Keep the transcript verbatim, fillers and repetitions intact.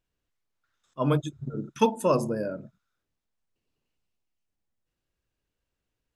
Amacı diyorum. Çok fazla yani.